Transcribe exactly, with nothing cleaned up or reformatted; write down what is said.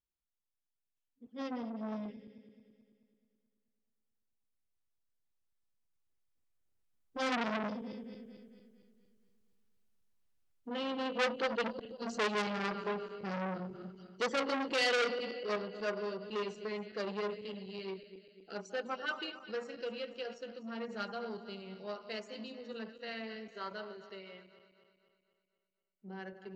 हम्म हम्म हम्म हम्म। नहीं नहीं, वो तो बिल्कुल सही है आप। हाँ, जैसा तुम कह रहे थे अ, मतलब प्लेसमेंट करियर के लिए अवसर वहां पे, वैसे करियर के अवसर तुम्हारे ज्यादा होते हैं और पैसे भी मुझे लगता है ज्यादा मिलते हैं भारत के